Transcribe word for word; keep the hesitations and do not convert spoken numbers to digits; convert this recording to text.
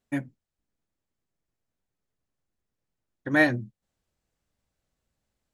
تمام. كمان